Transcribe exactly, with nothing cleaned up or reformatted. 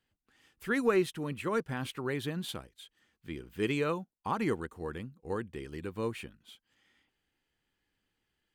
Three ways to enjoy Pastor Ray's insights: via video, audio recording, or daily devotions.